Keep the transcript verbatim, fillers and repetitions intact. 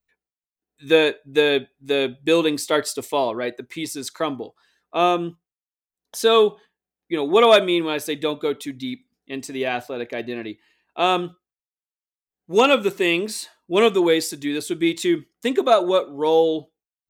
the the the building starts to fall, right? The pieces crumble. Um, so, you know, what do I mean when I say don't go too deep into the athletic identity? Um, one of the things, one of the ways to do this would be to think about what role